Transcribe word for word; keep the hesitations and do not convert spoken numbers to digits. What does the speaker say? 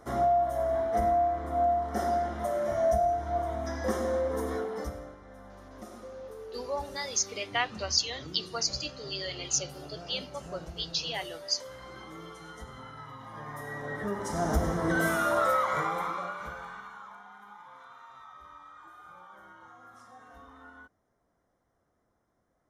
Tuvo una discreta actuación y fue sustituido en el segundo tiempo por Pichi Alonso.